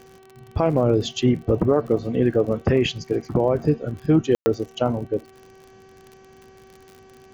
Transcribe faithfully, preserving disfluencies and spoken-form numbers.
Palm oil is cheap, but workers on illegal plantations get exploited and huge areas of jungle get